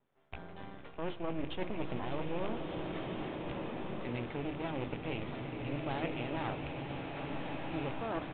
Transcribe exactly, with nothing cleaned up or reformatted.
First rub your chicken with some olive oil, and then cool it down with the paste, inside and out. So the sauce